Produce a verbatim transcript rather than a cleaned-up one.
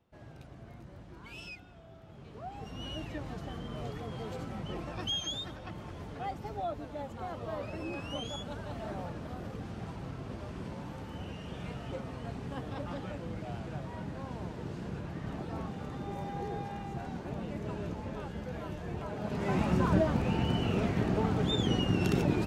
Vai, você ouve, Jéssica.